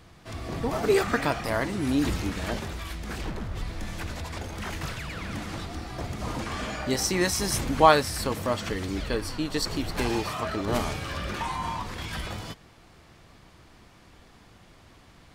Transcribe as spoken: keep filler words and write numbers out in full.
Nobody uppercut there. I didn't mean to do that. You see, this is why this is so frustrating, because he just keeps getting his fucking rod.